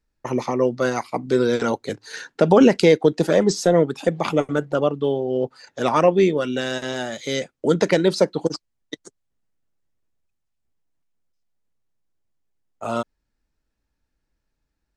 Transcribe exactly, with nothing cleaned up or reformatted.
احلى حاله وبقى حبيت غيرها وكده. طب بقول لك ايه، كنت في ايام الثانوي بتحب احلى ماده برضو العربي ولا ايه؟ وانت كان نفسك تخش؟ اه.